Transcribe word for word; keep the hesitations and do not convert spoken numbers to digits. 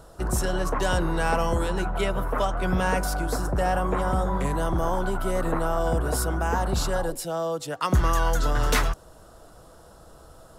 Till it's done, I don't really give a fuck. And my excuse is that I'm young and I'm only getting older. Somebody should've told you I'm on one.